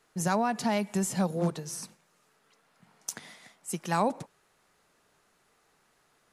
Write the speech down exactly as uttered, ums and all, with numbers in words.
Sauerteig des Herodes. Sie glaubt,